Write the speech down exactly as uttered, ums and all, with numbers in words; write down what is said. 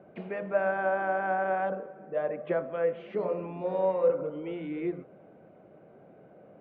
ببر در کفشون مرغ میز